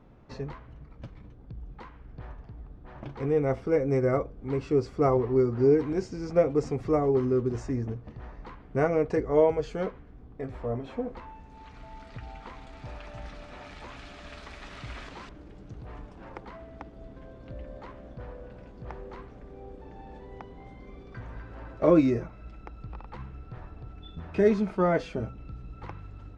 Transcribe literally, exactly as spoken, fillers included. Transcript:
And then I flatten it out, make sure it's floured real good. And this is just nothing but some flour with a little bit of seasoning. Now I'm going to take all my shrimp and fry my shrimp. Oh yeah, Cajun fried shrimp.